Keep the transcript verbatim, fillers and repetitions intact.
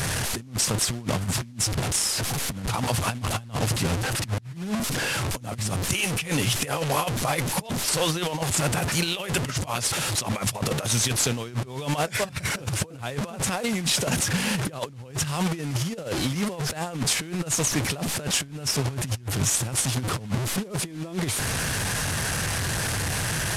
Demonstration auf dem Friedensplatz zu gucken. Dann kam auf einmal einer auf die, auf die Bühne und habe gesagt, den kenne ich, der war bei Kurt zur Silberhochzeit, hat die Leute bespaßt. Sag mein Vater, das ist jetzt der neue Bürgermeister von Heilbad Heiligenstadt. Ja, und heute haben wir ihn hier. Lieber Bernd, schön, dass das geklappt hat, schön, dass du heute hier bist. Herzlich willkommen. Ja, vielen Dank.